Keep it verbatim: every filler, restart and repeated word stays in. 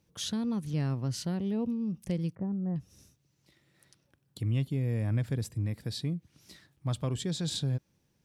Ξαναδιάβασα, λέω τελικά ναι. Και μια και ανέφερες στην έκθεση, μας παρουσίασες